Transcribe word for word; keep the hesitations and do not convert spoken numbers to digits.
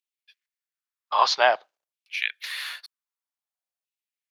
Oh, snap. Shit.